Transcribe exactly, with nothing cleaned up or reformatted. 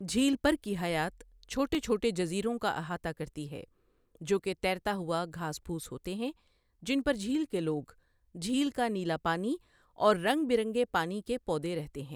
جھیل پر کی حیات چھوٹے چھوٹے جزیروں کا احاطہ کرتی ہے جو کہ تیرتا ہوا گھاس پھوس ہوتے ہیں جن پر جھیل کے لوگ جھیل کا نیلا پانی اور رنگ برنگے پانی کے پودے رہتے ہیں۔